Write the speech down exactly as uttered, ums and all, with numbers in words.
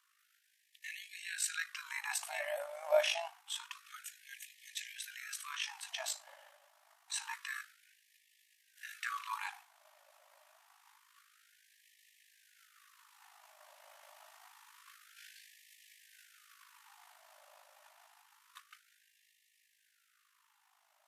And over here select the latest version, so two point four point four point zero is the latest version, so just select it and download it.